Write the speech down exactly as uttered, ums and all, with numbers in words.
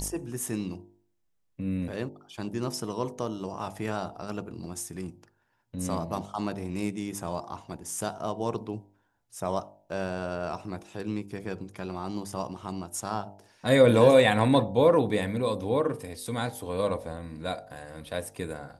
مناسب لسنه. امم. فاهم؟ عشان دي نفس الغلطة اللي وقع فيها أغلب الممثلين، سواء بقى امم. محمد هنيدي، سواء أحمد السقا برضه، سواء آه، أحمد حلمي كده كده بنتكلم عنه، سواء محمد سعد. ايوه، اللي هو لازم. يعني هم كبار وبيعملوا ادوار تحسهم عيال صغيره، فاهم؟ لا انا مش عايز كده.